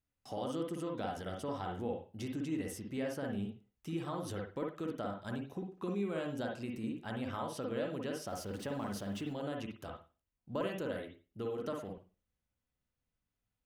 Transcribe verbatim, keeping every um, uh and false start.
हो जो तुजो गाजराचो हालवो, जी तुजी रेसिपी आसा न्ही, ती हांव झटपट करतां आनी खूब कमी वेळांत जातली ती आनी हांव सगळ्या म्हज्या सासरच्या माणसांचीं मनां जिखतां. बरें तर आई, दवरतां फोन.